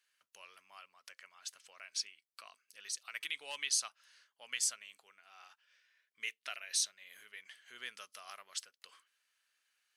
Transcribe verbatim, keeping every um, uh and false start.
puolelle maailmaa tekemään sitä forensiikkaa. Eli ainakin niin kuin omissa, omissa niin kuin, ää, mittareissa niin hyvin, hyvin tota, arvostettu